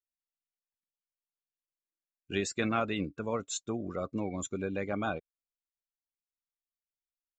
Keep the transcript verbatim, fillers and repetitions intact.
Risken hade inte varit stor att någon skulle lägga märke